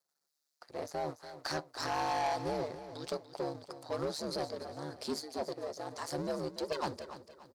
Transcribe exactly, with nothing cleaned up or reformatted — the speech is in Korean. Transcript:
그래서 각 반을 무조건 번호 순서대로나 키 순서대로 해서 한 다섯 명이 뛰게 만들어.